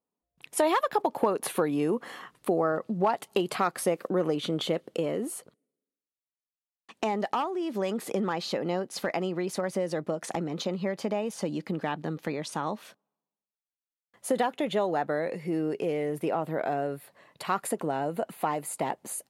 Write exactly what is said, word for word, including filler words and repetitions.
So I have a couple quotes for you for what a toxic relationship is. And I'll leave links in my show notes for any resources or books I mention here today so you can grab them for yourself. So Doctor Jill Weber, who is the author of Toxic Love, Five Steps